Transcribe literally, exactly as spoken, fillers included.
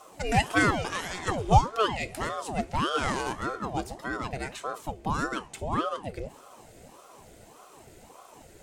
It comes with me. It's kind of like an extra for borrowing toy that you can